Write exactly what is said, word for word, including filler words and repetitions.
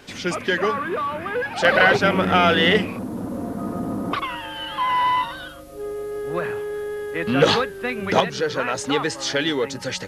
Wszystkiego? Przepraszam, Ali. No, dobrze, że nas nie wystrzeliło, czy coś takiego.